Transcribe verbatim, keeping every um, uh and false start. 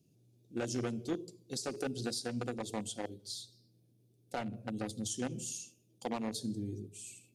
La joventut és el temps de sembra dels bons hàbits, tant en les nacions com en els individus.